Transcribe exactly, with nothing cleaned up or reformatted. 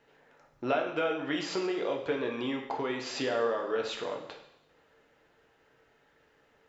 Landon recently opened a new Kueh Syara restaurant.